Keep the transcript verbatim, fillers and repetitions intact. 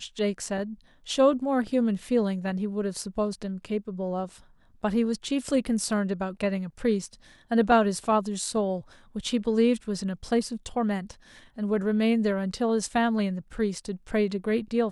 Jake said, showed more human feeling than he would have supposed him capable of. But he was chiefly concerned about getting a priest, and about his father's soul, which he believed was in a place of torment, and would remain there until his family and the priest had prayed a great deal